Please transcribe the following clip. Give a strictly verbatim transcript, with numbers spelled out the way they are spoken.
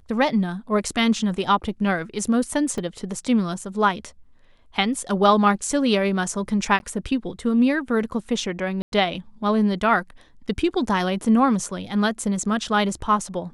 The retina, or expansion of the optic nerve, is most sensitive to the stimulus of light. Hence, a well-marked ciliary muscle contracts the pupil to a mere vertical fissure during the day, while in the dark, the pupil dilates enormously and lets in as much light as possible.